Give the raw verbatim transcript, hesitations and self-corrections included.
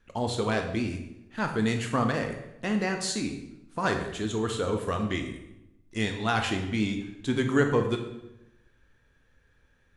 Also at B, half an inch from A, and at C, five inches or so from B. In lashing B to the grip of the